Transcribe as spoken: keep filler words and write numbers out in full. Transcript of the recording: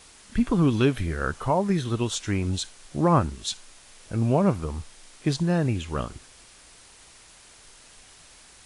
People who live here call these little streams runs, and one of them is Nanny's Run.